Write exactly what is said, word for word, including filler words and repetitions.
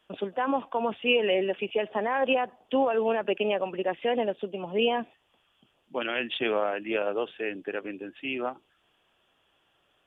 Consultamos cómo sigue el, el oficial Sanabria. ¿Tuvo alguna pequeña complicación en los últimos días? Bueno, él lleva el día doce en terapia intensiva.